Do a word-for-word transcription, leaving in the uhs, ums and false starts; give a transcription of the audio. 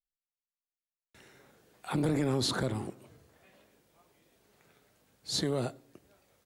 అందరికీ నమస్కారం. శివ